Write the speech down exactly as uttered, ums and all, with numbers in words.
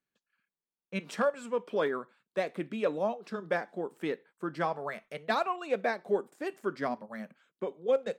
in terms of a player that could be a long-term backcourt fit for Ja Morant. And not only a backcourt fit for Ja Morant, but one that